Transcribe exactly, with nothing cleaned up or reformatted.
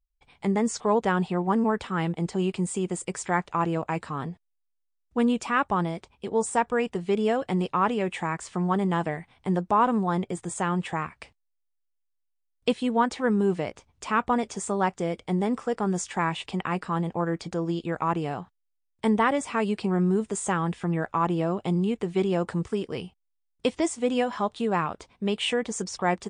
and then scroll down here one more time until you can see this extract audio icon. When you tap on it, it will separate the video and the audio tracks from one another, and the bottom one is the sound track. If you want to remove it, tap on it to select it and then click on this trash can icon in order to delete your audio. And that is how you can remove the sound from your audio and mute the video completely. If this video helped you out, make sure to subscribe to the